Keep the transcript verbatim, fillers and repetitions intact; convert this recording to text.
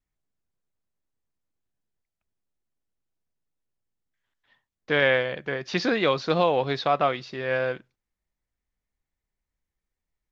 对对，其实有时候我会刷到一些